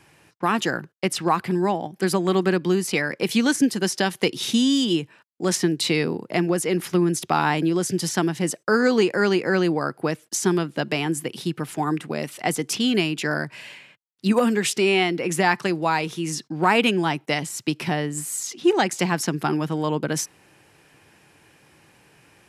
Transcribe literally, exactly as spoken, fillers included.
Roger, it's rock and roll. There's a little bit of blues here. If you listen to the stuff that he listened to and was influenced by, and you listen to some of his early, early, early work with some of the bands that he performed with as a teenager, you understand exactly why he's writing like this, because he likes to have some fun with a little bit of